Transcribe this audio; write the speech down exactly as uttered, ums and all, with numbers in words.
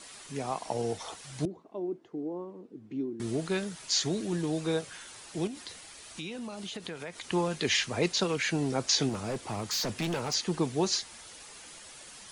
Ja, auch Buchautor, Biologe, Zoologe und ehemaliger Direktor des Schweizerischen Nationalparks. Sabine, hast du gewusst,